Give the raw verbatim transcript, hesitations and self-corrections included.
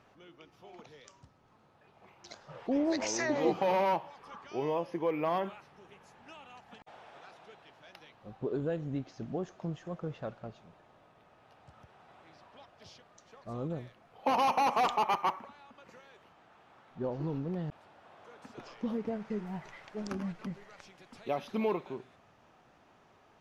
O nasıl gol lan? Bu özellikle ikisi boş konuşmak ve şarkı açmak. Anladın mı? Ya oğlum bu ne? Yaşlı moruk.